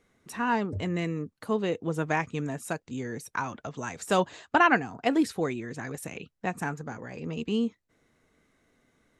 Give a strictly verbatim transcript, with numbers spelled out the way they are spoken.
time, and then COVID was a vacuum that sucked years out of life. So, but I don't know, at least four years, I would say. That sounds about right, maybe.